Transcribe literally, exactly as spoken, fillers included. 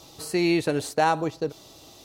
seas and established it.